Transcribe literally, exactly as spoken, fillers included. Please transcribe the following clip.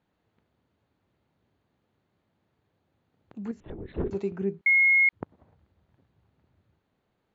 быстро вышли из этой игры